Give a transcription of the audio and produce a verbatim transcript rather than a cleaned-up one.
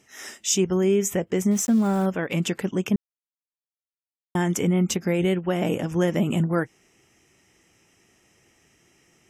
She believes that business and love are intricately connected and an integrated way of living and working.